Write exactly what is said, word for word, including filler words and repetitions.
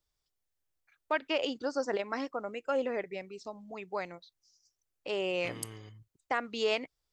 porque incluso salen más económicos y los Airbnb son muy buenos. Eh, Mm, También